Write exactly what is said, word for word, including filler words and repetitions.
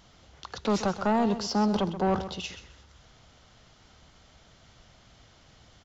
Кто такая Александра Бортич?